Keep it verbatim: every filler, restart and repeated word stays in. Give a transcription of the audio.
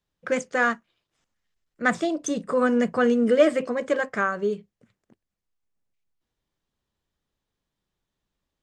Questa... Ma senti, con, con l'inglese come te la cavi?